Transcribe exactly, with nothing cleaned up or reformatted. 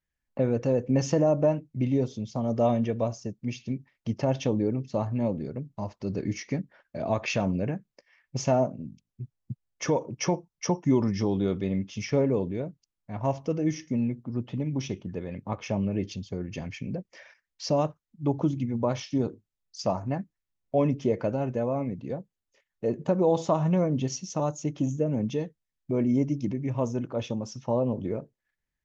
Evet, evet. Mesela ben biliyorsun sana daha önce bahsetmiştim. Gitar çalıyorum, sahne alıyorum haftada üç gün e, akşamları. Mesela çok çok çok yorucu oluyor benim için. Şöyle oluyor. Yani haftada üç günlük rutinim bu şekilde benim. Akşamları için söyleyeceğim şimdi. Saat dokuz gibi başlıyor sahnem. on ikiye kadar devam ediyor. E, tabii o sahne öncesi saat sekizden önce böyle yedi gibi bir hazırlık aşaması falan oluyor.